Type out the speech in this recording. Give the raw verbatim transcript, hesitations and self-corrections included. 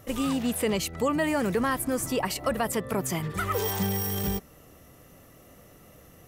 Více než půl milionu domácností až o dvacet procent.